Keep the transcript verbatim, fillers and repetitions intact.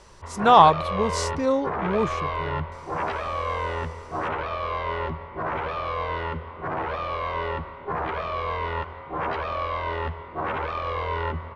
snobs will still worship him.